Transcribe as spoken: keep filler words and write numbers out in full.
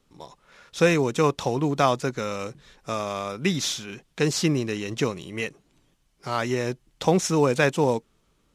么，所以我就投入到这个呃历史跟心灵的研究里面啊，也同时我也在做